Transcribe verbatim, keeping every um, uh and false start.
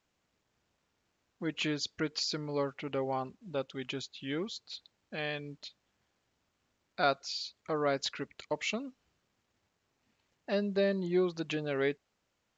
which is pretty similar to the one that we just used, and add a write script option, and then use the generate